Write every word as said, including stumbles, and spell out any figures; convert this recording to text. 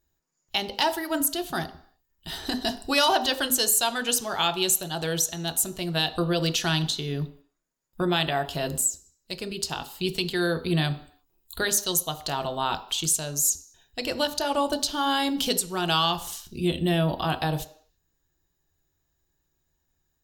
And everyone's different. We all have differences. Some are just more obvious than others. And that's something that we're really trying to remind our kids. It can be tough. You think you're, you know, Grace feels left out a lot. She says, I get left out all the time. Kids run off, you know, at a